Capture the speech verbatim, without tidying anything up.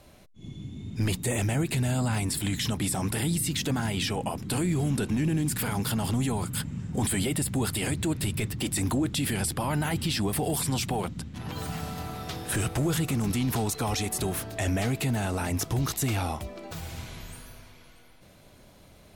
Mit der American Airlines fliegst du noch bis am dreißigsten Mai schon ab dreihundertneunundneunzig Franken nach New York. Und für jedes buchte Retour-Ticket gibt es einen Gutschein für ein paar Nike-Schuhe von Ochsner Sport. Für Buchungen und Infos gehst du jetzt auf american airlines punkt c h.